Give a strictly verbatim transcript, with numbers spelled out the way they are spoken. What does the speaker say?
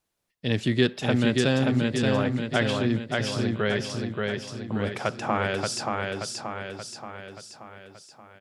And if you get ten minutes in, ten minutes in, like actually, actually great, actually great, I'm gonna cut ties, cut ties, ties, ties, ties, ties.